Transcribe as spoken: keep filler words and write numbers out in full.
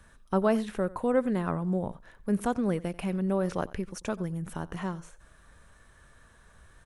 I waited for a quarter of an hour or more, when suddenly there came a noise like people struggling inside the house.